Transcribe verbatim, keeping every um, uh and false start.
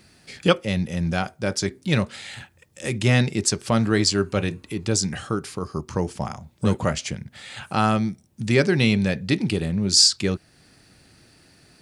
Yep. And and that that's a, you know, again, it's a fundraiser, but it, it doesn't hurt for her profile. No right. question. Um, the other name that didn't get in was Gail.